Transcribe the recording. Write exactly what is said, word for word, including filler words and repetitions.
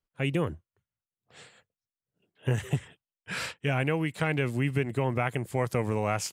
How you doing? Yeah, I know we kind of, we've been going back and forth over the last